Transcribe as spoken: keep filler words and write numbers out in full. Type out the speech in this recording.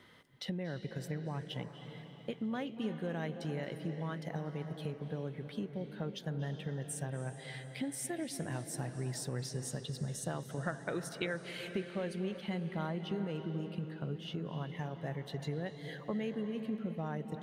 To mirror because they're watching. It might be a good idea if you want to elevate the capability of your people, coach them, mentor them, et cetera. Consider some outside resources such as myself or our host here, because we can guide you, maybe we can coach you on how better to do it, or maybe we can provide the